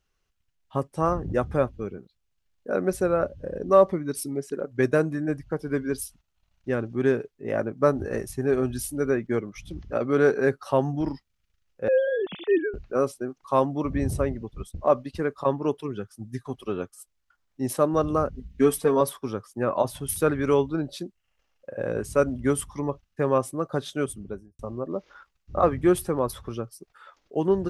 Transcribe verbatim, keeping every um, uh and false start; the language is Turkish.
Hata yapa yapa öğrenir. Yani mesela e, ne yapabilirsin mesela? Beden diline dikkat edebilirsin. Yani böyle yani ben e, seni öncesinde de görmüştüm. Yani böyle e, kambur e, nasıl diyeyim? Kambur bir insan gibi oturuyorsun. Abi bir kere kambur oturmayacaksın. Dik oturacaksın. İnsanlarla göz teması kuracaksın. Yani asosyal biri olduğun için e, sen göz kurmak temasından kaçınıyorsun biraz insanlarla. Abi göz teması kuracaksın. Onun